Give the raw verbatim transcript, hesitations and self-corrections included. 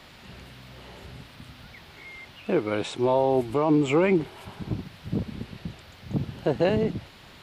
A very small bronze ring. Hey, hey.